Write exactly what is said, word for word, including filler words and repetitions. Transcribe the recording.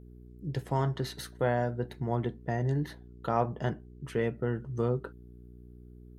The font is square with molded panels, carved and drapered work.